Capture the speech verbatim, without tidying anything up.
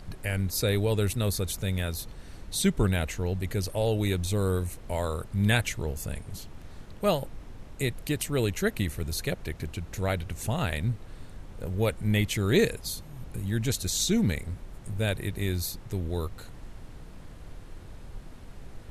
and say, well, there's no such thing as supernatural because all we observe are natural things. Well, it gets really tricky for the skeptic to, to try to define what nature is. You're just assuming that it is the work